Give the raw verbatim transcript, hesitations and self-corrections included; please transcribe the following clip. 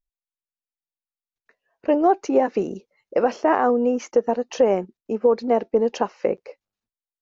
Rhyngo ti a fi, efallai awn ni eistedd ar y trên i fod yn erbyn y traffig.